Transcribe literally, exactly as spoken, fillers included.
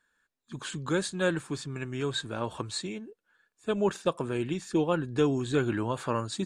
Deg useggas n alef u tmenmiya u sebɛa u xemsin, tamurt taqbaylit tuɣal ddaw uzaglu afransi